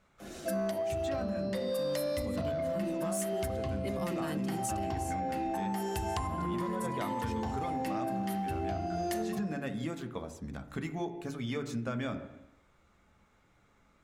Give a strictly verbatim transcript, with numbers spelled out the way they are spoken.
쉽지 않은 im Online-Dienst ist. 이번 활약이 아무래도 그런 마음가짐이라면 시즌 내내 이어질 것 같습니다. 그리고 계속 이어진다면